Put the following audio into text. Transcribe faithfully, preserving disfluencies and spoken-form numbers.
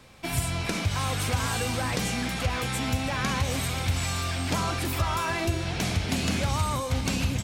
I'll try to write you down tonight. Hard to find